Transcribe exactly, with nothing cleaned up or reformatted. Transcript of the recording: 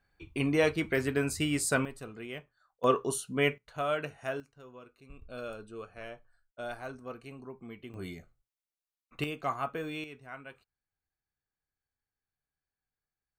India की presidency इस समय चल रही है और उसमें थर्ड हेल्थ वर्किंग जो है हेल्थ वर्किंग ग्रुप मीटिंग हुई है। ठीक है, कहाँ पे हुई है ये ध्यान रखिए।